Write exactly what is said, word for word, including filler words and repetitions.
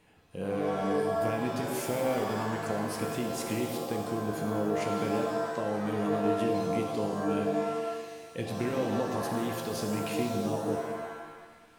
Vanity Fair, den amerikanska tidskriften, kunde för några år sedan berätta om hur han hade ljugit om ett bröllop. Han skulle gifta sig med en kvinna och